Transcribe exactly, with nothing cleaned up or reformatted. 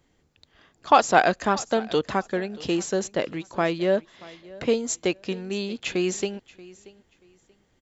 courts are accustomed to tackling cases that require painstakingly tracing